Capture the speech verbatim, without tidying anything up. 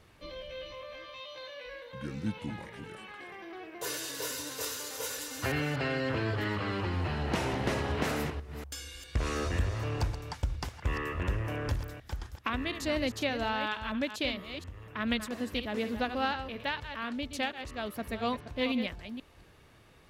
Gelditu makinak. Ametsen etxea da, ametxe. Amets bezestik abiatutakoa eta ametsak gauzatzeko egina.